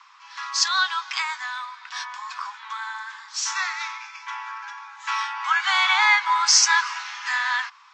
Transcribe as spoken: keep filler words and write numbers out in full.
Solo queda un poco más. Volveremos a juntar.